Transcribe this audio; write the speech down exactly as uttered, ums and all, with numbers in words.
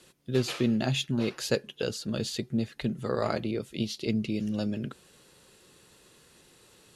It has been nationally accepted as the most significant variety of East Indian lemongrass.